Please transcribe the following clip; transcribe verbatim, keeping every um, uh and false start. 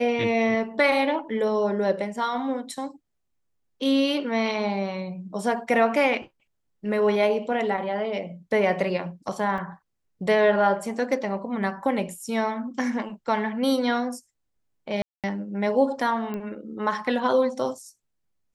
Eh, pero lo, lo he pensado mucho y me, o sea, creo que me voy a ir por el área de pediatría. O sea, de verdad siento que tengo como una conexión con los niños, me gustan más que los adultos